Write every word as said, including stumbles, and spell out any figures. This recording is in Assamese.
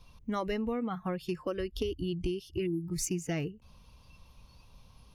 নৱেম্বৰ মাহৰ শেষলৈকে ই দেশ এৰি গুচি যায়।